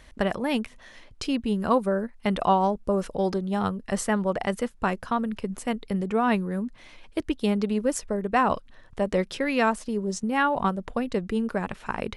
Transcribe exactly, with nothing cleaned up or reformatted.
But at length, tea being over, and all, both old and young, assembled as if by common consent in the drawing-room, it began to be whispered about that their curiosity was now on the point of being gratified.